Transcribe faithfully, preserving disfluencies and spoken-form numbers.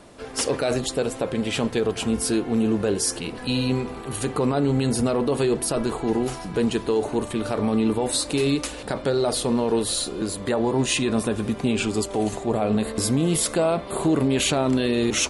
z okazji czterysta pięćdziesiątej rocznicy Unii Lubelskiej. I w wykonaniu międzynarodowej obsady chórów będzie to chór Filharmonii Lwowskiej, Capella Sonorus z Białorusi, jeden z najwybitniejszych zespołów chóralnych z Mińska, chór mieszany